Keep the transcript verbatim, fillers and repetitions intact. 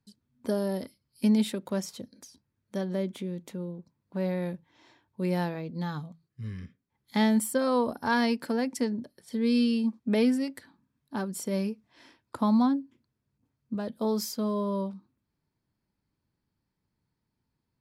the initial questions that led you to where we are right now. Mm. And so I collected three basic, I would say, common, but also